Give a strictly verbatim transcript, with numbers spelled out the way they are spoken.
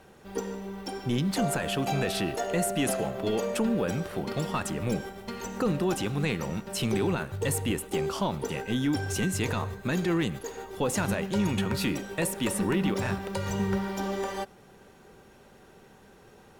您正在收听的是 S B S 广播中文普通话节目，更多节目内容请浏览 s b s 点 com 点 a u 闲斜杠 Mandarin 或下载应用程序 S B S Radio App。